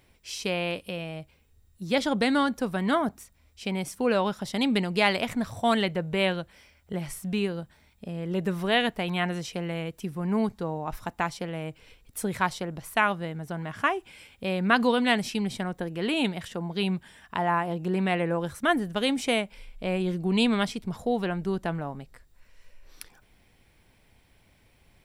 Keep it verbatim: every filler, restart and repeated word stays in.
שיש הרבה מאוד תובנות שנאספו לאורך השנים בנוגע לאיך נכון לדבר, להסביר, לדברר את העניין הזה של טבעונות או הפחתה של צריכה של בשר ומזון מהחי. מה גורם לאנשים לשנות הרגלים, איך שומרים על ההרגלים האלה לאורך זמן, זה דברים שארגונים ממש התמחו ולמדו אותם לעומק.